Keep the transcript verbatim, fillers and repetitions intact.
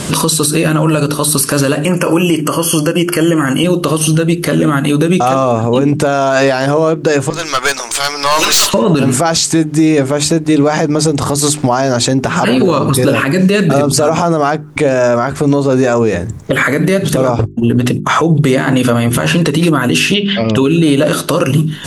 تخصص ايه؟ انا اقول لك تخصص كذا، لا انت قول لي التخصص ده بيتكلم عن ايه والتخصص ده بيتكلم عن ايه وده بيتكلم اه عن وانت يعني هو يبدا يفاضل ما بينهم، فاهم ان هو مش ما فاضل. ينفعش تدي ما ينفعش تدي الواحد مثلا تخصص معين عشان انت حابه ايوه، اصل الحاجات ديت انا بصراحه انا معاك معاك في النقطه دي قوي يعني. الحاجات ديت بتبقى بصراحة. بتبقى حب يعني، فما ينفعش انت تيجي معلش تقول لي لا اختار لي.